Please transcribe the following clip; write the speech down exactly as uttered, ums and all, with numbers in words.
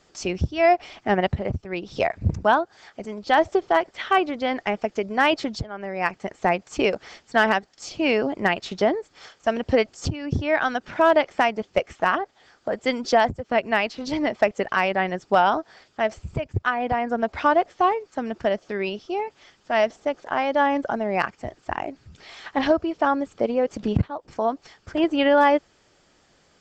two here, and I'm going to put a three here. Well, I didn't just affect hydrogen, I affected nitrogen on the reactant side too. So now I have two nitrogens. So I'm going to put a two here on the product side to fix that. Well, it didn't just affect nitrogen, it affected iodine as well. I have six iodines on the product side, so I'm going to put a three here. So I have six iodines on the reactant side. I hope you found this video to be helpful. Please utilize